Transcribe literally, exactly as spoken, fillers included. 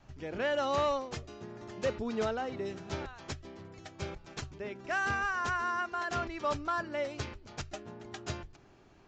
guerrero de puño al aire, de Cameron y Bob Marley,